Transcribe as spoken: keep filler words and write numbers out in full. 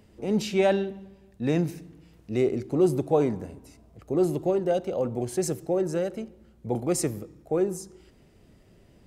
انشيال لينث للكلوزد كويل دهيتي. الكلوزد كويل دهيتي او البروسيسيف كويلز دهيتي بروجريسيف كويلز